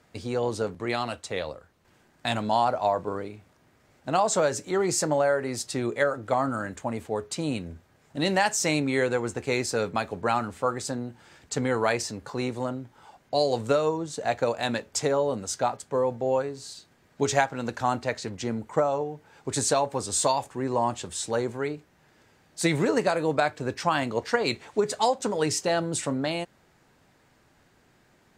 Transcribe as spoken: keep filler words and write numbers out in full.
the heels of Breonna Taylor and Ahmaud Arbery, and also has eerie similarities to Eric Garner in twenty fourteen. And in that same year, there was the case of Michael Brown in Ferguson, Tamir Rice in Cleveland. All of those echo Emmett Till and the Scottsboro Boys, which happened in the context of Jim Crow, which itself was a soft relaunch of slavery. So you've really got to go back to the triangle trade, which ultimately stems from man